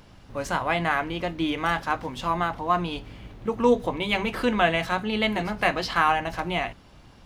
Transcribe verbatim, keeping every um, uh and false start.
โอ้ยสระว่ายน้ำนี่ก็ดีมากครับผมชอบมากเพราะว่ามีลูกๆผมนี่ยังไม่ขึ้นมาเลยครับนี่เล่นกันตั้งแต่เมื่อเช้าแล้วนะครับเนี่ย